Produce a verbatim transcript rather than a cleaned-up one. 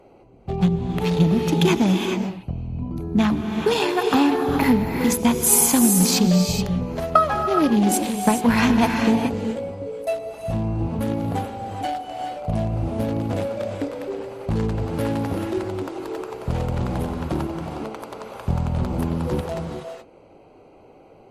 and pin it together. Now, where on earth is that sewing machine? Oh, there it is, right where I left it.